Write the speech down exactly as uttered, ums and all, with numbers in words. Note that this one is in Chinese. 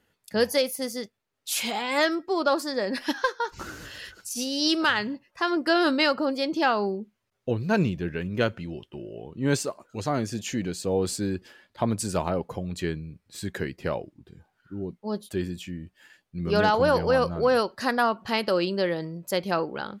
可是这一次是全部都是人挤满，他们根本没有空间跳舞。哦，那你的人应该比我多，因为是我上一次去的时候是他们至少还有空间是可以跳舞的。如果我这次去你们没有空间的话，有啦，我有我有我有看到拍抖音的人在跳舞啦。